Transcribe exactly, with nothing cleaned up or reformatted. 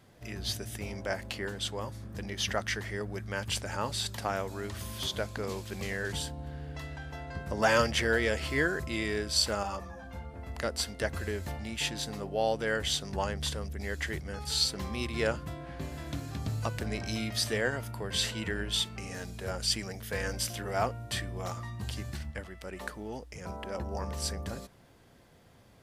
is the theme back here as well. The new structure here would match the house. Tile roof, stucco, veneers. The lounge area here is um, got some decorative niches in the wall there, some limestone veneer treatments, some media. Up in the eaves there, of course, heaters and uh, ceiling fans throughout to uh, keep everybody cool and uh, warm at the same time.